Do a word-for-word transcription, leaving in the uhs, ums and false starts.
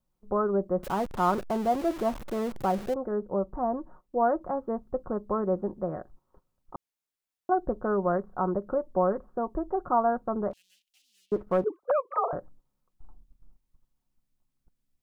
clipboard with this icon, and then the gestures by fingers or pen work as if the clipboard isn't there. Color picker works on the clipboard, so pick a color from the for the color.